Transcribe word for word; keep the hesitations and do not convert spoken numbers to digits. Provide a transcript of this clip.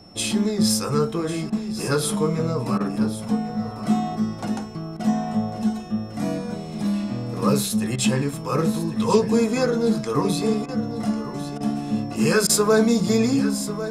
Чный санаторий и оскомина варта. Вас встречали в порту толпы верных друзей. Я с вами делился.